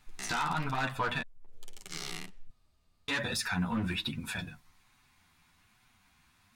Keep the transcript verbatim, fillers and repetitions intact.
Staranwalt wollte, gäbe es keine unwichtigen Fälle.